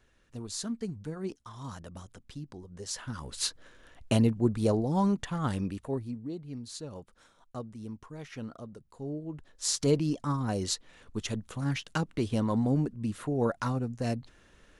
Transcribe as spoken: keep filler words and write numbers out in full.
There was something very odd about the people of this house, and it would be a long time before he rid himself of the impression of the cold, steady eyes which had flashed up to him a moment before out of that